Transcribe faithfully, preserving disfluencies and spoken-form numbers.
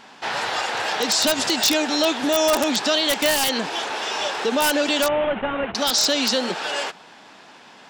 It's substitute Luke Moore who's done it again. The man who did all the damage last season.